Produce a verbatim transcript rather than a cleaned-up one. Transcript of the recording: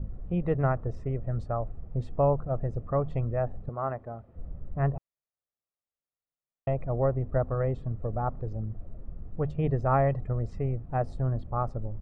He did not deceive himself. He spoke of his approaching death to Monica, and make a worthy preparation for baptism, which he desired to receive as soon as possible.